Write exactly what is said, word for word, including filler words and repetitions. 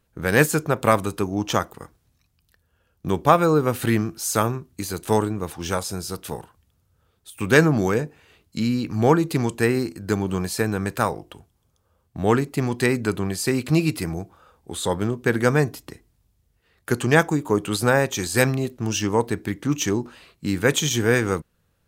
Венецът на правдата го очаква. Но Павел е в Рим сам и затворен в ужасен затвор. Студено му е и моли Тимотей да му донесе на металото. Моли Тимотей да донесе и книгите му, особено пергаментите. Като някой, който знае, че земният му живот е приключил и вече живее в